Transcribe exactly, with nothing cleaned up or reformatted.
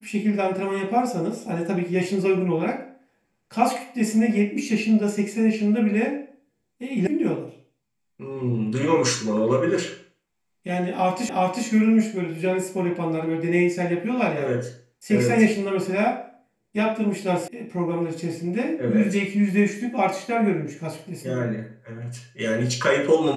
şekilde antrenman yaparsanız, hani tabii ki yaşınıza uygun olarak, kas kütlesinde yetmiş yaşında, seksen yaşında bile e, ilerliyorlar. Hmm, duymamıştım ama olabilir. Yani artış artış görülmüş böyle düzenli spor yapanlar, böyle deneysel yapıyorlar ya. Evet. seksen evet. yaşında mesela yaptırmışlar programlar içerisinde. Evet. yüzde iki, yüzde üçlük artışlar görülmüş kas kütlesinde. Yani evet. Yani hiç kayıp olmamış.